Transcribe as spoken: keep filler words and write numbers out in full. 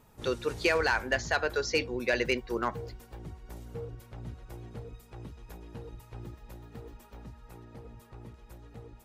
Turchia-Olanda sabato sei luglio alle ventuno.